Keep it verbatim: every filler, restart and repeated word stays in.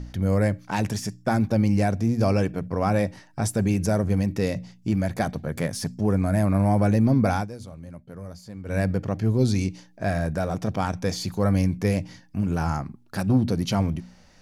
ultime ore altri settanta miliardi di dollari per provare a stabilizzare ovviamente il mercato, perché seppure non è una nuova Lehman Brothers, o almeno per ora sembrerebbe proprio così, eh, dall'altra parte sicuramente la caduta diciamo di